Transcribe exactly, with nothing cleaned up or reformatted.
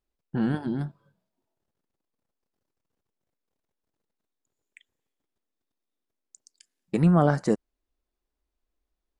Hmm, hmm. Ini malah jadi